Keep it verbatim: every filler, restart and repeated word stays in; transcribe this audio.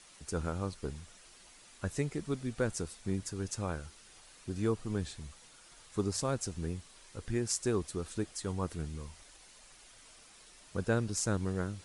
to her husband, "I think it would be better for me to retire, with your permission, for the sight of me appears still to afflict your mother-in-law." Madame de Saint-Méran